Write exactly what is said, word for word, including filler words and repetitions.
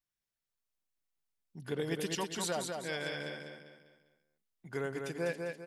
Gravity çok güzel. Ee, Gravity'de